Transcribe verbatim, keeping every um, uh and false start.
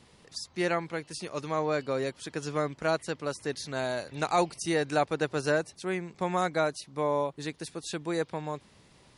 Wspieram praktycznie od małego, jak przekazywałem prace plastyczne na aukcje dla P D P Z. Trzeba im pomagać, bo jeżeli ktoś potrzebuje pomocy,